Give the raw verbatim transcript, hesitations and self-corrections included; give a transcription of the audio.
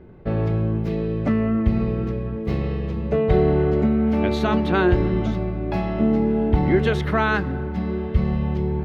And sometimes you're just crying